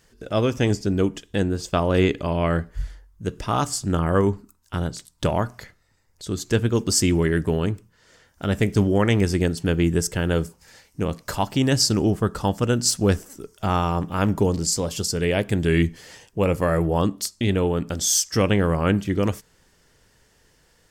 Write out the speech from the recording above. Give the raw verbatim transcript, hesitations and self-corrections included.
Other things to note in this valley are the path's narrow and it's dark, so it's difficult to see where you're going. And I think the warning is against maybe this kind of, you know, a cockiness and overconfidence with, um, I'm going to Celestial City, I can do whatever I want, you know, and, and strutting around. You're going to